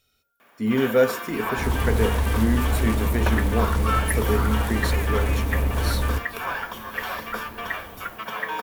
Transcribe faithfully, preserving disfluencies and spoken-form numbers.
The university official credit moved to Division One for the increase of launch points.